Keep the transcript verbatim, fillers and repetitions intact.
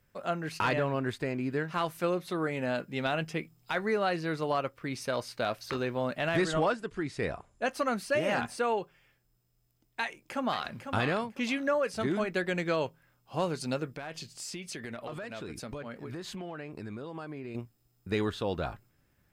understand. I don't understand either. How Phillips Arena, the amount of tickets. I realize there's a lot of pre-sale stuff, so they've only. And I this was the pre-sale. That's what I'm saying. Yeah. So, I, come on, come on. I know, because you know at some Dude. point they're going to go. Oh, there's another batch of seats are going to open Eventually, up at some but point. This morning, in the middle of my meeting, they were sold out.